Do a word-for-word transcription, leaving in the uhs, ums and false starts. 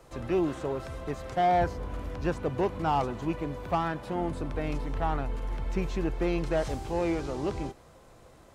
to do. So it's, it's past just the book knowledge. We can fine tune some things and kind of teach you the things that employers are looking for.